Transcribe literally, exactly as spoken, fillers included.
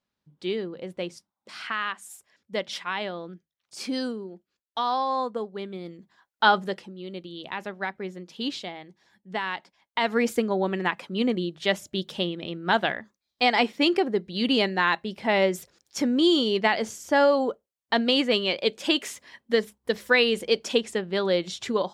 do is they pass the child to all the women of the community as a representation that every single woman in that community just became a mother. And I think of the beauty in that because to me, that is so amazing. It, it takes the the phrase, it takes a village to a